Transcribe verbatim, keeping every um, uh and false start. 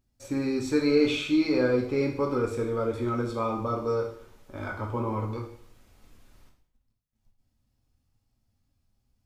Se, se riesci e hai tempo dovresti arrivare fino alle Svalbard, eh, a Capo Nord.